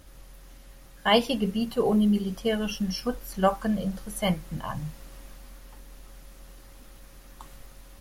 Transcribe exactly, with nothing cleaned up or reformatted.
Reiche Gebiete ohne militärischen Schutz locken Interessenten an.